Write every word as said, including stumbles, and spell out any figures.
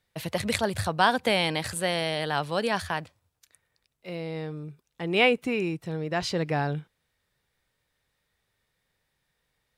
איך בכלל התחברתן? איך זה לעבוד יחד? אני הייתי תלמידה של גל.